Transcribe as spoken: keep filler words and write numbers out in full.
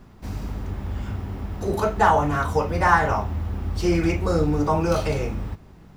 กูก็เดาอนาคตไม่ได้หรอกชีวิตมึงมึงต้องเลือกเอง